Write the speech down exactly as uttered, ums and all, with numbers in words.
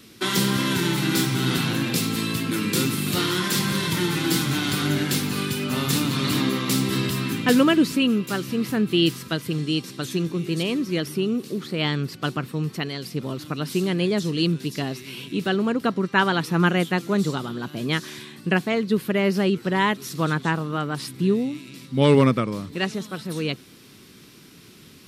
El número cinc, pels cinc sentits, pels cinc dits, pels cinc continents i els cinc oceans, pel perfum Chanel, si vols, per les cinc anelles olímpiques i pel número que portava la samarreta quan jugava amb la penya. Rafael Jofresa i Prats, bona tarda d'estiu. Molt bona tarda. Gràcies per ser avui aquí.